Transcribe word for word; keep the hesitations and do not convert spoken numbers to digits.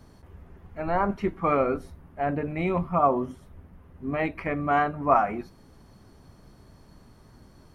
An empty purse and a new house make a man wise.